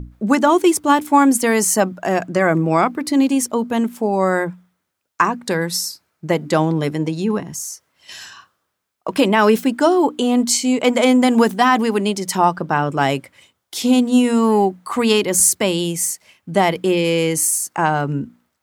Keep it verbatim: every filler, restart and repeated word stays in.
With all these platforms, there is a, uh, there are more opportunities open for actors that don't live in the U S. Okay, now if we go into and, and then with that, we would need to talk about like, can you create a space that is um,